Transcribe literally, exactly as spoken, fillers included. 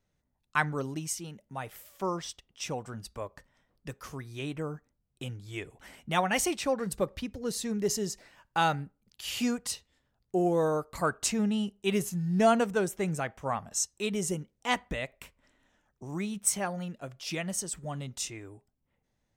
I'm releasing my first children's book, The Creator in You. Now, when I say children's book, people assume this is um, cute or cartoony. It is none of those things, I promise. It is an epic retelling of Genesis one and two